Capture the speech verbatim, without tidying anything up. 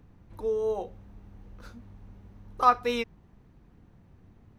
กูต่อตี